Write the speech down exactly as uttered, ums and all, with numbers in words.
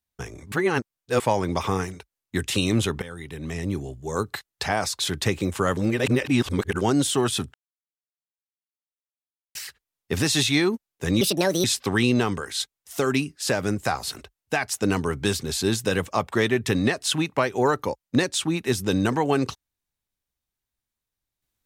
Beyond falling behind. Your teams are buried in manual work. Tasks are taking forever. One source of... If this is you, then you, you should know these three numbers. thirty-seven thousand. That's the number of businesses that have upgraded to NetSuite by Oracle. NetSuite is the number one...